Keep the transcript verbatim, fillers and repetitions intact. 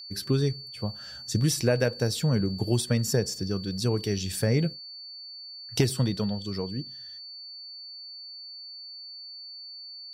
exploser, tu vois. C'est plus l'adaptation et le growth mindset, c'est-à-dire de dire, OK, j'ai fail, quelles sont les tendances d'aujourd'hui ?